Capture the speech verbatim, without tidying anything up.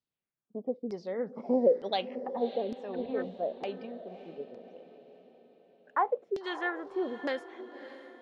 Because she deserves it. Like, I sound so weird, but I do think she deserves it. I think she deserves it too, because